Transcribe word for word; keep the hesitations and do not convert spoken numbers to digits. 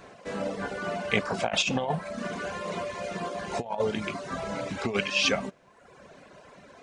a professional, quality, good show.